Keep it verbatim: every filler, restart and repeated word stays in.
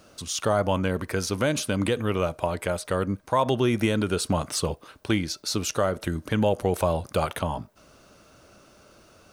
subscribe on there, because eventually I'm getting rid of that podcast garden, probably the end of this month. So please subscribe through pinball profile dot com.